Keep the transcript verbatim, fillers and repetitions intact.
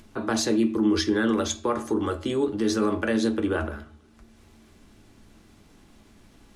va seguir promocionant l'esport formatiu des de l'empresa privada.